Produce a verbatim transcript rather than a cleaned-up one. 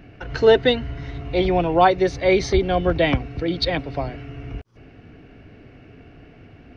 clipping, and you want to write this A C number down for each amplifier.